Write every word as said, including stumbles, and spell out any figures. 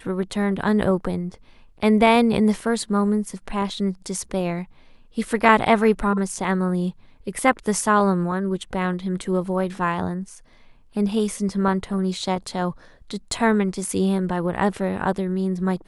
were returned unopened, and then, in the first moments of passionate despair, he forgot every promise to Emily, except the solemn one which bound him to avoid violence, and hastened to Montoni's chateau, determined to see him by whatever other means might